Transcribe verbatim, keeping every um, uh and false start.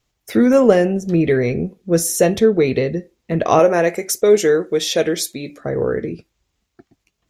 Through-the-lens metering was center-weighted, and automatic exposure was shutter speed priority.